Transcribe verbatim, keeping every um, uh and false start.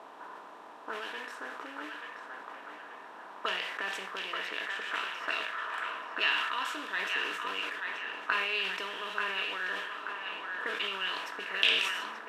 eleven something. But that's including the two extra shots, so yeah, awesome prices. Like, I don't know how that order from anyone else because